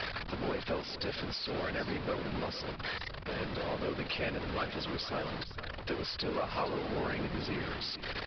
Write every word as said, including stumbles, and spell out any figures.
The boy felt stiff and sore in every bone and muscle, and although the cannon and rifles were silent, there was still a hollow roaring in his ears.